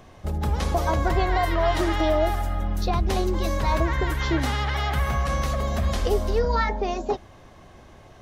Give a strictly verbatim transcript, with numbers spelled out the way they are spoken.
For begin the more details, check link in the description. If you are facing